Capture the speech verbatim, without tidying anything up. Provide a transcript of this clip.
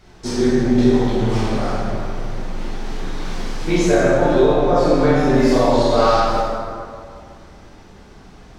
Mister, appunto, quasi un mezzo di sosta.